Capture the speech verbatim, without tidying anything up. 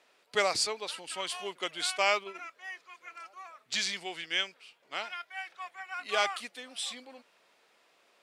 Operação das funções públicas do Estado, desenvolvimento, né? E aqui tem um símbolo